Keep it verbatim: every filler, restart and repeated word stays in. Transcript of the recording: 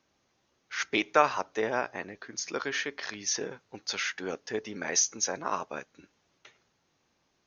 Später hatte er eine künstlerische Krise und zerstörte die meisten seiner Arbeiten.